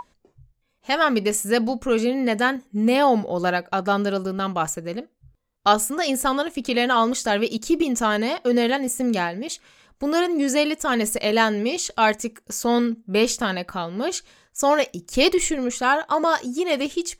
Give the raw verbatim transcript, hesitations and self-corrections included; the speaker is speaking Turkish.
Hemen bir de size bu projenin neden NEOM olarak adlandırıldığından bahsedelim. Aslında insanların fikirlerini almışlar ve iki bin tane önerilen isim gelmiş. Bunların yüz elli tanesi elenmiş, artık son beş tane kalmış. Sonra ikiye düşürmüşler ama yine de hiç